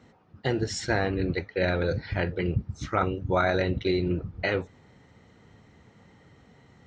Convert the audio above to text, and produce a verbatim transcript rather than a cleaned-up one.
and the sand and the gravel had been flung violently in every